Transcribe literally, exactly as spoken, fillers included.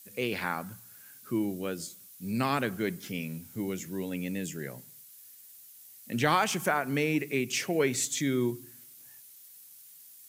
Ahab, who was not a good king who was ruling in Israel. And Jehoshaphat made a choice to